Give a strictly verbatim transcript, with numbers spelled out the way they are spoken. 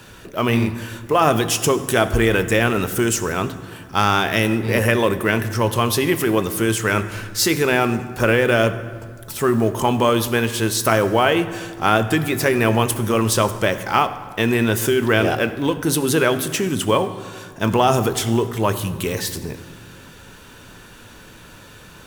I mean, Blachowicz took uh, Pereira down in the first round uh, and yeah. had a lot of ground control time, so he definitely won the first round. Second round, Pereira threw more combos, managed to stay away, uh, did get taken down once but got himself back up, and then the third round, yeah. it looked because it was at altitude as well, and Blachowicz looked like he gassed in it.